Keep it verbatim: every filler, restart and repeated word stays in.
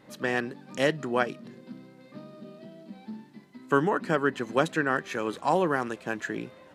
It's man Ed Dwight. For more coverage of Western art shows all around the country,